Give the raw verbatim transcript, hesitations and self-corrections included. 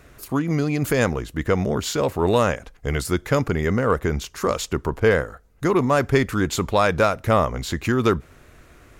Three million families become more self-reliant and is the company Americans trust to prepare. Go to my patriot supply dot com and secure their